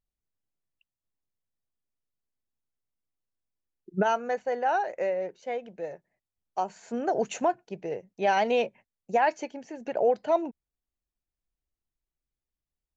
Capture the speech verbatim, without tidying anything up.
Ben mesela e, şey gibi, aslında uçmak gibi. Yani yer çekimsiz bir ortam